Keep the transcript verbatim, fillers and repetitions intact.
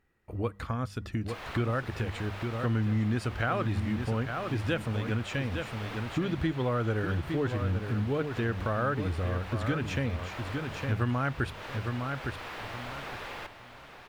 what constitutes what good architecture, good architecture from a municipality's from a viewpoint is definitely going to change. Who the people are that are enforcing it and, and what their priorities are is going to change. It's going to change. And from my perspective, from my perspective.